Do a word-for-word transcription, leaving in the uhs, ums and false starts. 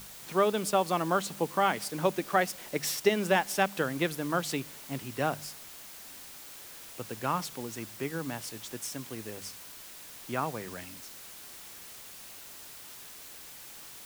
throw themselves on a merciful Christ and hope that Christ extends that scepter and gives them mercy, and he does. But the gospel is a bigger message that's simply this: Yahweh reigns.